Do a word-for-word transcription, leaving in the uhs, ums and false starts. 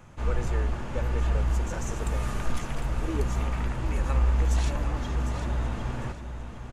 What is your definition of success as a band? What do you say?